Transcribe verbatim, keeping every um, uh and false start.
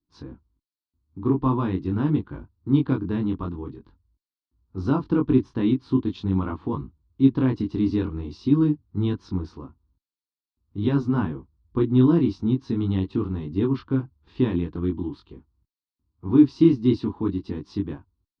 Групповая динамика никогда не подводит. Завтра предстоит суточный марафон, и тратить резервные силы нет смысла. Я знаю, подняла ресницы миниатюрная девушка в фиолетовой блузке. Вы все здесь уходите от себя.